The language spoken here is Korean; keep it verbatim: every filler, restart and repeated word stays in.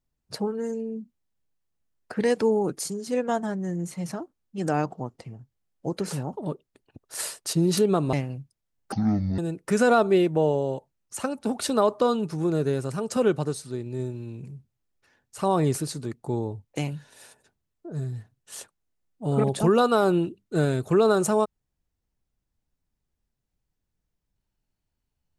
저는 그래도 진실만 하는 세상이 나을 것 같아요. 어떠세요? 어, 진실만 네. 말하면은 그 사람이 뭐 상, 혹시나 어떤 부분에 대해서 상처를 받을 수도 있는 상황이 있을 수도 있고, 네. 예. 어, 그렇죠. 곤란한, 예, 곤란한 상황,